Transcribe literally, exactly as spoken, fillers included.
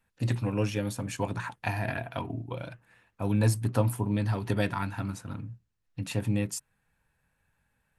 في تكنولوجيا مثلا مش واخدة حقها، او او الناس بتنفر منها وتبعد عنها مثلا؟ انت شايف ان هي تس-